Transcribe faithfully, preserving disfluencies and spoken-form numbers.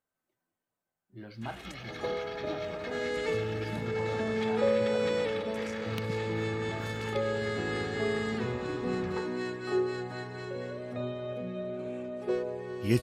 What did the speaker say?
Los márgenes de Y